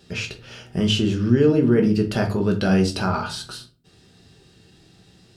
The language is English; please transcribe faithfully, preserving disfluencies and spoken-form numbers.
and she's really ready to tackle the day's tasks.